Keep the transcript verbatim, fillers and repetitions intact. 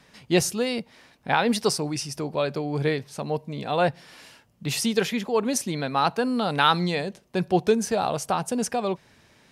Jestli, já vím, že to souvisí s tou kvalitou hry samotný, ale když si ji trošičku odmyslíme, má ten námět, ten potenciál stát se dneska velký.